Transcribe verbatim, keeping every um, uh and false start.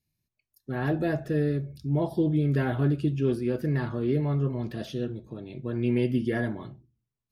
و البته ما خوبیم در حالی که جزئیات نهاییمان رو منتشر می‌کنیم با نیمه دیگرمان.